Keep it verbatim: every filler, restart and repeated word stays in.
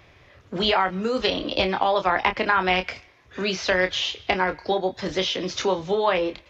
we are moving in all of our economic research and our global positions to avoid